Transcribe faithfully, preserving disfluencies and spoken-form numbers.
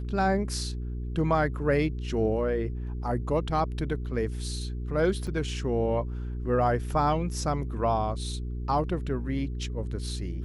Thanks to my great joy, I got up to the cliffs, close to the shore, where I found some grass out of the reach of the sea.